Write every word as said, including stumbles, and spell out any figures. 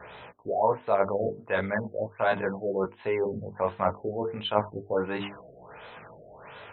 Die Aussage, der Mensch erscheint im Holozän, ist aus naturwissenschaftlicher Sicht